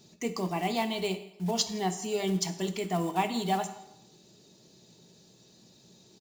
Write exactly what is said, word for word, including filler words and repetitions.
Teko garaian ere, bost nazioen txapelketa ugari irabaz